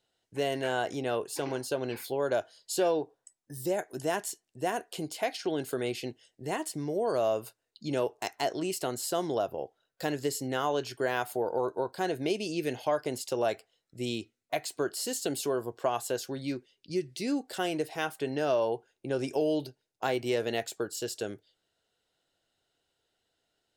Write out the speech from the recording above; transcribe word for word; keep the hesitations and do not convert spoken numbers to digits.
than uh, you know someone someone in Florida. So that that's that contextual information. That's more of you know at least on some level, kind of this knowledge graph, or or or kind of maybe even harkens to like the expert system sort of a process where you you do kind of have to know you know the old idea of an expert system.